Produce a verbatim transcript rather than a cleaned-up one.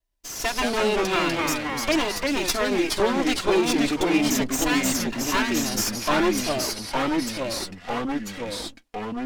Seven million times. In it, in it, turn the old equation between success and happiness on its head, on its head, on its head, on its head.